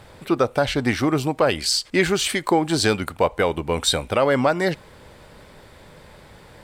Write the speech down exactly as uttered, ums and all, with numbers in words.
da taxa de juros no país e justificou dizendo que o papel do Banco Central é manejar